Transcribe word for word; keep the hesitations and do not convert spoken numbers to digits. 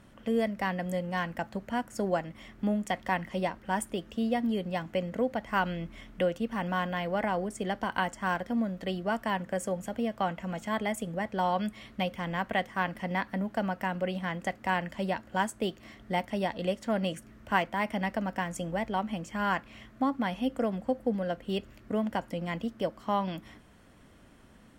เลื่อนการดำเนินงานกับทุกภาคส่วนมุ่งจัดการขยะพลาสติกที่ยั่งยืนอย่างเป็นรูปธรรมโดยที่ผ่านมานายวราวุฒิศิลปอาชารัฐมนตรีว่าการกระทรวงทรัพยากรธรรมชาติและสิ่งแวดล้อมในฐานะประธานคณะอนุกรรมการบริหารจัดการขยะพลาสติกและขยะอิเล็กทรอนิกส์ภายใต้คณะกรรมการสิ่งแวดล้อมแห่งชาติมอบหมายให้กรมควบคุมมลพิษร่วมกับหน่วยงานที่เกี่ยวข้อง